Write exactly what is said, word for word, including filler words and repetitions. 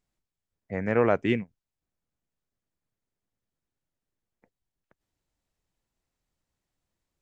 Género latino.